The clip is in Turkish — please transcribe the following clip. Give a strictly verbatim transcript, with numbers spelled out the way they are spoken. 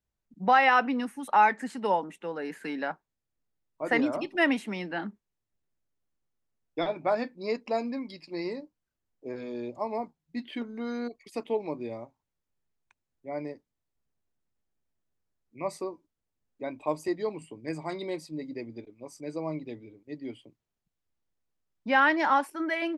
Bayağı bir nüfus artışı da olmuş dolayısıyla. Hadi Sen hiç ya. gitmemiş miydin? Yani ben hep niyetlendim gitmeyi. Ee, ama bir türlü fırsat olmadı ya. Yani nasıl? Yani tavsiye ediyor musun? Ne, hangi mevsimde gidebilirim? Nasıl, ne zaman gidebilirim? Ne diyorsun? Yani aslında en